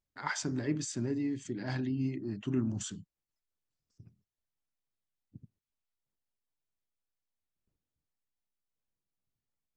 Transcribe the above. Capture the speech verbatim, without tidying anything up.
احسن لعيب السنه دي في الاهلي طول الموسم.